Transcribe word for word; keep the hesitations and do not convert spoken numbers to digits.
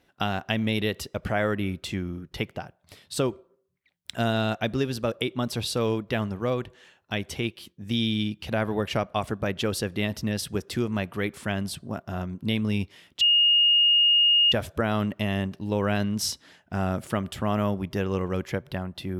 uh, I made it a priority to take that. So uh, I believe it was about eight months or so down the road, I take the cadaver workshop offered by Joseph D'Antonis with two of my great friends, um, namely Jeff Brown and Lorenz uh, from Toronto. We did a little road trip down to